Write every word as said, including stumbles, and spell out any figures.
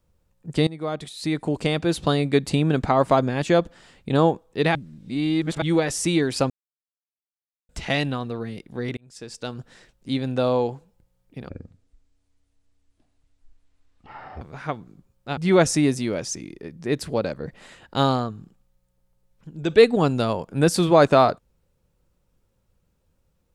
getting to go out to see a cool campus, playing a good team in a Power Five matchup. You know, it had U S C or something ten on the rate, rating system, even though, you know, how uh, U S C is U S C. It, it's whatever. Um, the big one, though, and this is what I thought